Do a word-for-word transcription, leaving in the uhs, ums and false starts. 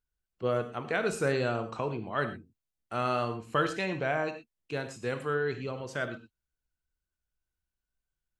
But I'm got to say um, Cody Martin. Um, first game back against Denver, he almost had a